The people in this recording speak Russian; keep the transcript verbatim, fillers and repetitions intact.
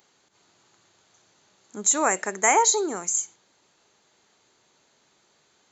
джой когда я женюсь